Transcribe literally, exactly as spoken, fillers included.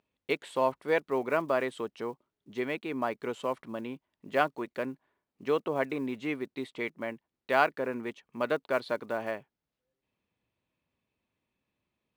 ਇੱਕ software programme ਬਾਰੇ ਸੋਚੋ, ਜਿਵੇਂ ਕਿ ਮਾਈਕ੍ਰੋਸਾਫਟ ਮਨੀ ਜਾਂ ਕੁਈਕਨ, ਜੋ ਤੁਹਾਡੀ ਨਿੱਜੀ ਵਿੱਤੀ ਸਟੇਟਮੈਂਟ ਤਿਆਰ ਕਰਨ ਵਿੱਚ ਮਦਦ ਕਰ ਸਕਦਾ ਹੈ।